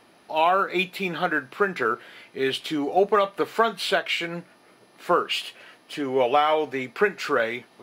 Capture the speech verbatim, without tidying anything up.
R eighteen hundred printer is to open up the front section first to allow the print tray